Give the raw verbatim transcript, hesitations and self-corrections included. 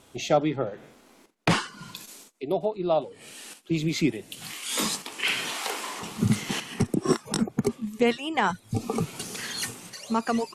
It shall be heard. Inoho Ilalo, please be seated. Belina Makamuk